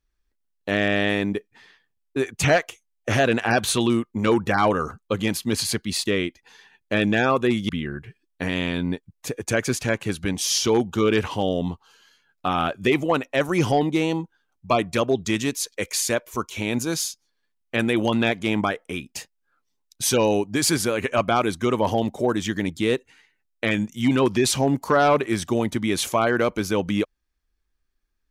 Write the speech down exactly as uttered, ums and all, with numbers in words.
And Tech had an absolute no-doubter against Mississippi State, and now they beard. And t- Texas Tech has been so good at home. Uh, they've won every home game by double digits except for Kansas, and they won that game by eight. So this is like about as good of a home court as you're going to get. And you know this home crowd is going to be as fired up as they'll be